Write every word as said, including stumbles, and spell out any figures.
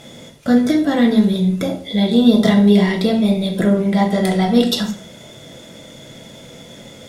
Contemporaneamente, la linea tranviaria venne prolungata dalla vecchia